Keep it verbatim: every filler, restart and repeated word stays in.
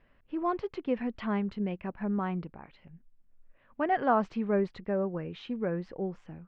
He wanted to give her time to make up her mind about him. When at last he rose to go away, she rose also.